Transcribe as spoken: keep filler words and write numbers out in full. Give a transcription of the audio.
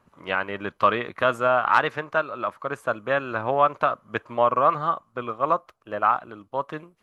يعني للطريق كذا. عارف انت ال- الافكار السلبيه اللي هو انت بتمرنها بالغلط للعقل الباطن.